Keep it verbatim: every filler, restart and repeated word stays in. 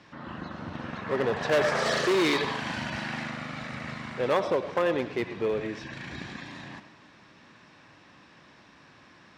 We're going to test speed and also climbing capabilities.